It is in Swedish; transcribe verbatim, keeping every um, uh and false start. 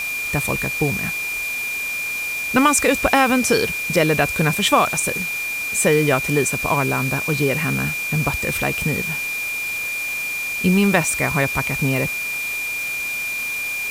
där folk att bo med. När man ska ut på äventyr gäller det att kunna försvara sig, säger jag till Lisa på Arlanda och ger henne en butterfly-kniv. I min väska har jag packat ner ett